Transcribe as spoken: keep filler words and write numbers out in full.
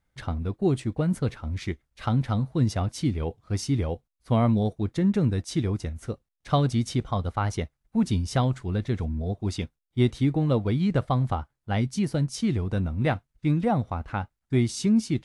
场的过去观测尝试常常混淆气流和溪流，从而模糊真正的气流检测。超级气泡的发现不仅消除了这种模糊性，也提供了唯一的方法来计算气流的能量并量化它对星系